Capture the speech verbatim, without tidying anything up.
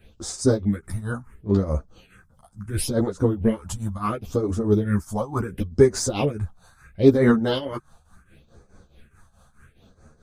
segment here. Uh, this segment's going to be brought to you by the folks over there in Flowood at the Big Salad. Hey, they are now